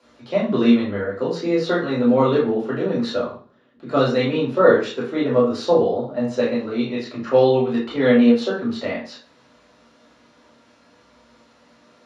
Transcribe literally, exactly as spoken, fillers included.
If you can believe in miracles, he is certainly the more liberal for doing so, because they mean first the freedom of the soul, and secondly its control over the tyranny of circumstance.